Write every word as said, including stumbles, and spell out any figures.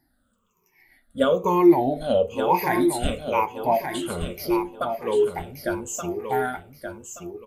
有個老婆婆喺赤鱲角長天北路等緊小巴。